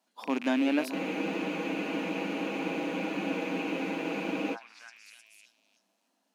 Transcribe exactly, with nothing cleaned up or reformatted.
Jordania la